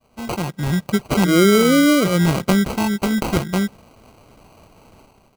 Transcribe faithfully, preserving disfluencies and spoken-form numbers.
แบบนั้นทุกคนเออหนูต้องท่องต้องเขียนต้อง